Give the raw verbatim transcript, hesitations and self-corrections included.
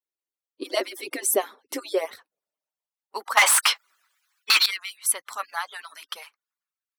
Il avait fait que ça, tout hier. Ou presque. Il y avait eu cette promenade le long des quais.